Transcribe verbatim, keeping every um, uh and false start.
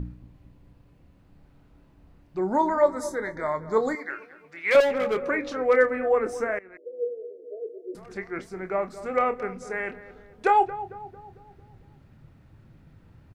The ruler of the synagogue, the leader, the elder, the preacher, whatever you want to say, this particular synagogue stood up and said, "Don't!